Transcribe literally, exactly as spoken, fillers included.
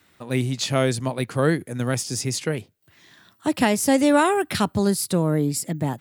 He chose Motley Crue and the rest is history. Okay, so there are a couple of stories about